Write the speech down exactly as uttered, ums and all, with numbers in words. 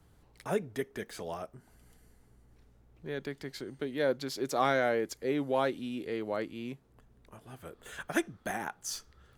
I like Dick Dicks a lot. Yeah, Dick Dicks. But yeah, just it's I I. It's A Y E A Y E. I love it. I like Bats.